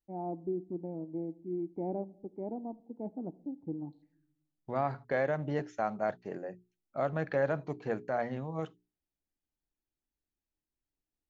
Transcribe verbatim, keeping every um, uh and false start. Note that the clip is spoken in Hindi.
आप भी सुने होंगे कि कैरम, तो कैरम आपको कैसा लगता है खेलना? वाह, कैरम भी एक शानदार खेल है। और मैं कैरम तो खेलता ही हूँ। और